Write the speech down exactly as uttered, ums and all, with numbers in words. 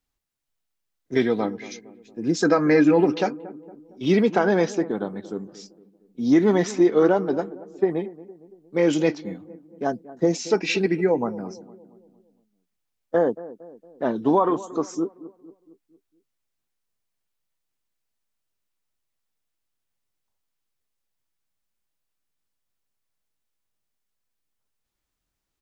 Veriyorlarmış. İşte liseden mezun olurken yirmi tane meslek öğrenmek zorundasın. yirmi mesleği öğrenmeden seni mezun etmiyor. Yani tesisat işini biliyor olman lazım. Evet. Yani duvar ustası,